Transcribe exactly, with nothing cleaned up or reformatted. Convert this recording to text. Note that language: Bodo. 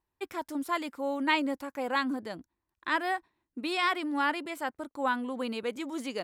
रैखाथुमसालिखौ नायनो थाखाय रां होदों, आरो बे आरिमुआरि बेसादफोरखौ आं लुबैनाय बायदि बुजिगोन।